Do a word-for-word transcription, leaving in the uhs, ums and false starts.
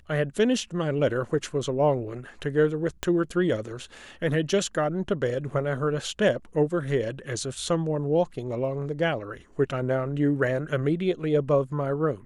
I had finished my letter, which was a long one, together with two or three others, and had just gotten to bed when I heard a step overhead as of someone walking along the gallery, which I now knew ran immediately above my room.